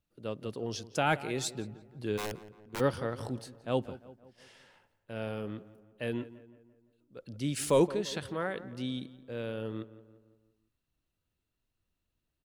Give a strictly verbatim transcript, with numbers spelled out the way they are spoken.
dat, dat onze taak is de, de burger goed helpen. Um, en die focus, zeg maar, die, um,